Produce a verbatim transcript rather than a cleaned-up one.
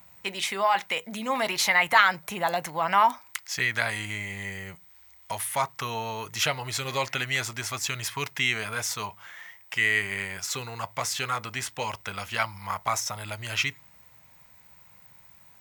e dieci volte, di numeri ce n'hai tanti dalla tua, no? Sì, dai, ho fatto, diciamo, mi sono tolte le mie soddisfazioni sportive, adesso che sono un appassionato di sport e la fiamma passa nella mia città,